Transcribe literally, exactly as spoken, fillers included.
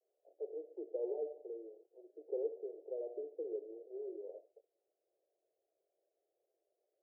È cresciuta a White Plains, un piccolo centro alla periferia di New York.